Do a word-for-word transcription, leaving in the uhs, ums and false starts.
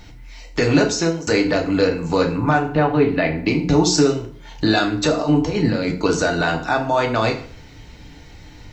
Từng lớp sương dày đặc lượn vờn mang theo hơi lạnh đến thấu xương, làm cho ông thấy lời của già làng A Moi nói: